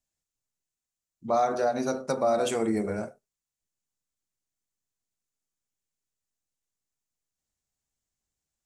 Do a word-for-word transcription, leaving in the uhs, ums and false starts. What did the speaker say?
बाहर जा नहीं सकता, बारिश हो रही है भैया।